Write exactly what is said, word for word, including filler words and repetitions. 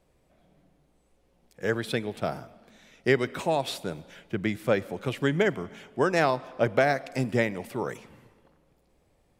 Every single time. It would cost them to be faithful. Because remember, we're now back in Daniel three.